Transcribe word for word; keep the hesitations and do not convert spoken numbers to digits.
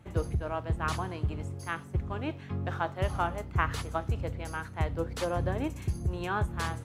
دکترا به زبان انگلیسی تحصیل کنید، به خاطر کار تحقیقاتی که توی مقطع دکترا دارید نیاز هست